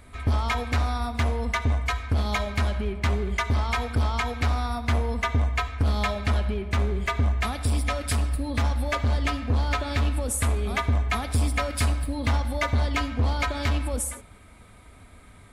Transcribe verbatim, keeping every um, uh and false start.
Calma, amor, calma, bebê. Calma, amor, calma, bebê. Antes de eu te empurrar, vou dar linguada em você. Antes de eu te empurrar, vou dar linguada em você.